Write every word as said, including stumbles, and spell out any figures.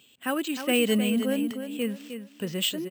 How would you say it in England, his position?